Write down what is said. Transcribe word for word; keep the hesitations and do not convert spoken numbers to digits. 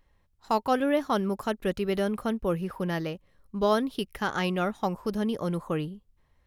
সকলোৰে সন্মুখত প্ৰতিবেদনখন পঢ়ি শুনালে বন শিক্ষা আইনৰ সংশোধনী অনুসৰি